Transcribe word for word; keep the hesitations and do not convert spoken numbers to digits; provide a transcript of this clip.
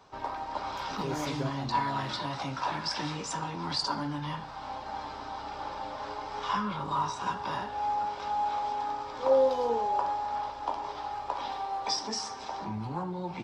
Waited my entire life did I think that I was going to meet somebody more stubborn than him. I would have lost that bet. Oh. Is this normal?